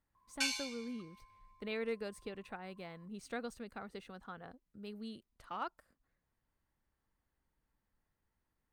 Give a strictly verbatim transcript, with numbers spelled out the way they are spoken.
Sounds so relieved. The narrator goads Kyo to try again. He struggles to make conversation with Hana. May we talk?